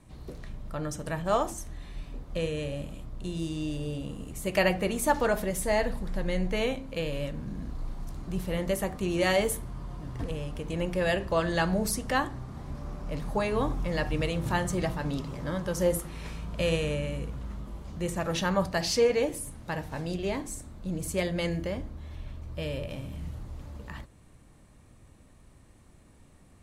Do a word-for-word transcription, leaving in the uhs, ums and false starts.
con nosotras dos, eh, y se caracteriza por ofrecer justamente eh, diferentes actividades eh, que tienen que ver con la música, el juego en la primera infancia y la familia, ¿no? Entonces, eh, desarrollamos talleres para familias inicialmente, eh,